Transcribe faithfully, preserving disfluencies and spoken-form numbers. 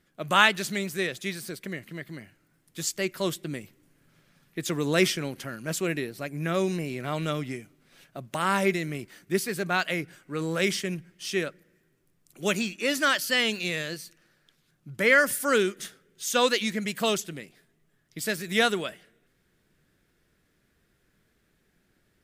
Abide just means this. Jesus says, come here, come here, come here. Just stay close to me. It's a relational term. That's what it is. Like, know me and I'll know you. Abide in me. This is about a relationship. What he is not saying is bear fruit so that you can be close to me. He says it the other way.